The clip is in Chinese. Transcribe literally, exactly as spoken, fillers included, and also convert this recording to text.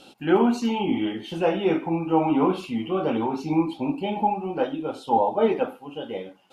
流星雨是在夜空中有许多的流星从天空中的一个所谓的辐射点